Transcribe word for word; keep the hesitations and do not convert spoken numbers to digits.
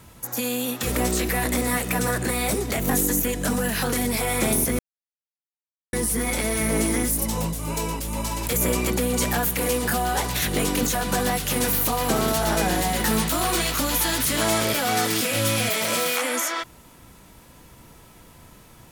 You got your girl and I got my man. They're fast asleep and we're holding hands. Resist. This ain't the danger of getting caught, making trouble I can afford. Come pull me closer to your kiss.